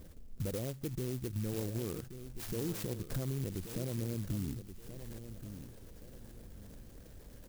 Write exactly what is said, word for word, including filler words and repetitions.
But as the days of Noah were, so shall the coming of the Son of Man be.